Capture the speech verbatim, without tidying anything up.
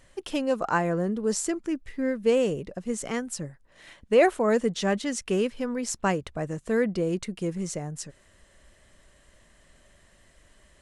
The King of Ireland was simply purveyed of his answer. Therefore the judges gave him respite by the third day to give his answer.